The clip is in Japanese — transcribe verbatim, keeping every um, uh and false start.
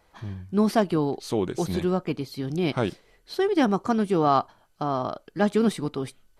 農作業をするわけですよね。うん、そうですね。はい、そういう意味ではまあ彼女はあラジオの仕事をし